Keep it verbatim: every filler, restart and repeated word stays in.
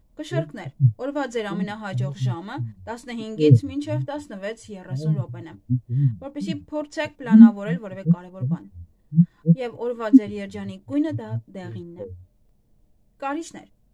Կշռքներ, օրվա ձեր ամենահաջող ժամը տասնհինգից մինչև տասնվեց երեսուն րոպեն է, որպեսզի փորձեք պլանավորել որևէ կարևոր բան։ Եվ օրվա ձեր երջանիկ գույնը դա դեղինն է։ Կարիճներ,